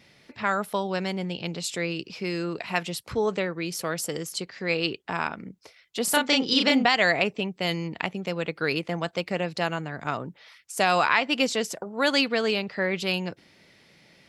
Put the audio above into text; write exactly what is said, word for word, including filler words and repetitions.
Powerful women in the industry who have just pooled their resources to create um, just something, something even, even better, I think, than I think they would agree than what they could have done on their own. So I think it's just really, really encouraging.